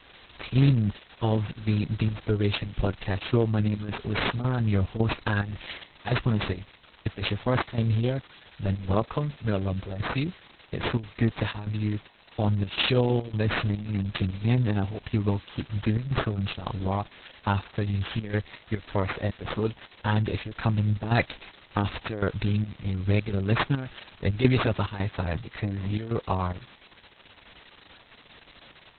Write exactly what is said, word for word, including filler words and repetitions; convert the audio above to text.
team of the The Inspiration Podcast Show. My name is Usman, your host, and I just want to say, if it's your first time here, then welcome. May Allah bless you. It's so good to have you on the show, listening and tuning in, and I hope you will keep doing so, inshallah, after you hear your first episode. And if you're coming back after being a regular listener, then give yourself a high five, because you are